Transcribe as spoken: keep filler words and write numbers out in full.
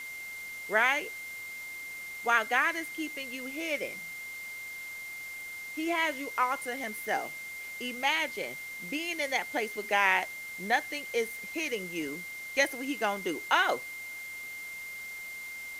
right? While God is keeping you hidden, he has you all to himself. Imagine being in that place with God. Nothing is hitting you. Guess what he gonna do? Oh,